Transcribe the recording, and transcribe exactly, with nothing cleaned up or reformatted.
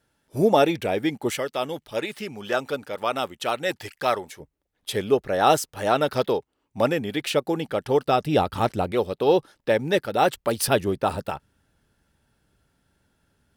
હું મારી ડ્રાઇવિંગ કુશળતાનું ફરીથી મૂલ્યાંકન કરવાના વિચારને ધિક્કારું છું. છેલ્લો પ્રયાસ ભયાનક હતો. મને નિરીક્ષકોની કઠોરતાથી આઘાત લાગ્યો હતો, તેમને કદાચ પૈસા જોઈતા હતા.